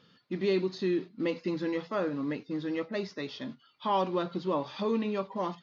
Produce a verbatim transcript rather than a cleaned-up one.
You'll be able to make things on your phone or make things on your PlayStation. Hard work as well, honing your craft